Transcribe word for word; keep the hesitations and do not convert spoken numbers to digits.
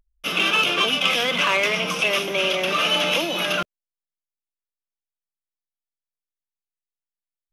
We could hire an exterminator.